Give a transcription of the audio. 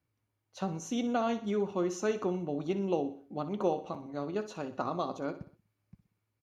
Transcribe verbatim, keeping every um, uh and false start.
陳師奶要去西貢母嬰路搵個朋友一齊打麻雀